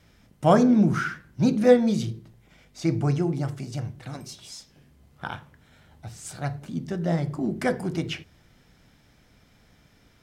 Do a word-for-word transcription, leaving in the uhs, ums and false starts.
Pas une mouche, ni de vermisite. Ces boyaux lui en faisaient en trente-six. Ah, elle se rappelait tout d'un coup, qu'à côté de chez.